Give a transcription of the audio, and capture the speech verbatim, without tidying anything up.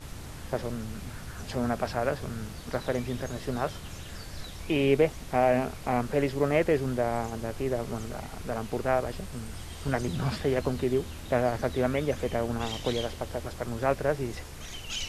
que són, són una passada, són referents internacionals. I bé, en Félix Brunet és un d'aquí, de, bueno, de, de l'Empordà, vaja, un, un amic nostre, ja com qui diu, que efectivament ja ha fet una colla d'espectacles per nosaltres i